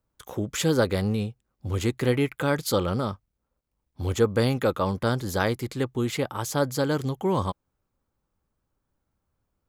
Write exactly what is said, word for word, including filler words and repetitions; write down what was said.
खुबश्या जाग्यांनी म्हजें क्रेडिट कार्ड चलना. म्हज्या बँक अकावंटांत जाय तितले पयशे आसात जाल्यार नकळो हांव.